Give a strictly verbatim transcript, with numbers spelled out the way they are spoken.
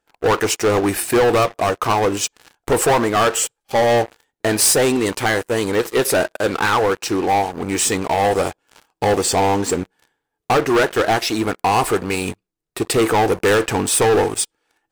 orchestra. We filled up our college performing arts hall and sang the entire thing. And it's it's a, an hour too long when you sing all the all the songs. And our director actually even offered me to take all the baritone solos